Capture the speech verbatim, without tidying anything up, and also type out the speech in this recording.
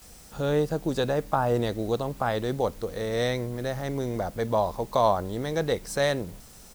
เฮ้ยถ้ากูจะได้ไปเนี่ยกูก็ต้องไปด้วยบทตัวเองไม่ได้ให้มึงแบบไปบอกเขาก่อนนี้แม่งก็เด็กเส้น